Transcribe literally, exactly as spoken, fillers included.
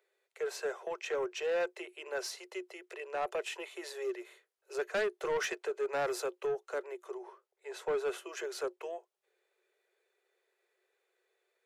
ker se hoče odžejati in nasititi pri napačnih izvirih. Zakaj trošite denar za to, kar ni kruh, in svoj zaslužek za to,